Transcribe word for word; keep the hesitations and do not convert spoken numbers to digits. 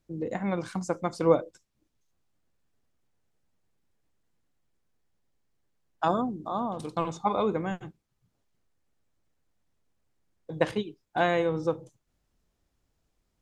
اللي احنا الخمسة في نفس الوقت. اه اه، دول كانوا صحاب قوي كمان. الدخيل، ايوه بالظبط.